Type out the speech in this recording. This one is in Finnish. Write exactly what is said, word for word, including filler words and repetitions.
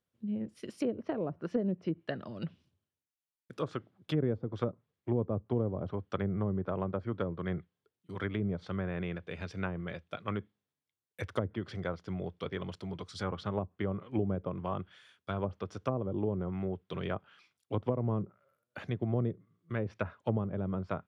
Niin se, sellaista se nyt sitten on. Tuossa kirjassa, kun sä luotaat tulevaisuutta, niin noin mitä ollaan tässä juteltu, niin juuri linjassa menee niin, että eihän se näin mene, että no nyt, että kaikki yksinkertaisesti muuttuu, että ilmastonmuutoksen seurauksena Lappi on lumeton, vaan päinvastoin, että se talven luonne on muuttunut ja oot varmaan, niin kuin moni meistä oman elämänsä